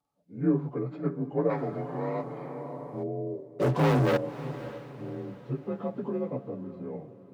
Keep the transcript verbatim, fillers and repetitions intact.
裕福なタイプ、これはもう僕は、もう、おかんは、もう絶対買ってくれなかったんですよ。